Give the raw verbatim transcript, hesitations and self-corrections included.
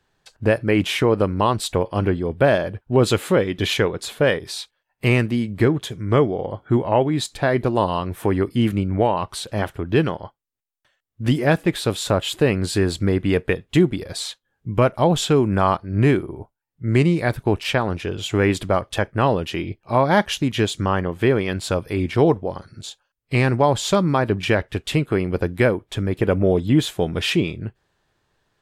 that made sure the monster under your bed was afraid to show its face, and the goat mower who always tagged along for your evening walks after dinner. The ethics of such things is maybe a bit dubious, but also not new. Many ethical challenges raised about technology are actually just minor variants of age-old ones, and while some might object to tinkering with a goat to make it a more useful machine,